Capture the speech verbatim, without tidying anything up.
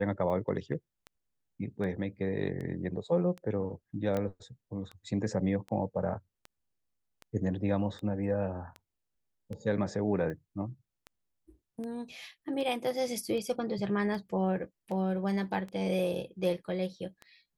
habían acabado el colegio y pues me quedé yendo solo, pero ya los- con los suficientes amigos como para tener, digamos, una vida social más segura, ¿no? Mm, ah, mira, entonces estuviste con tus hermanas por, por buena parte de- del colegio.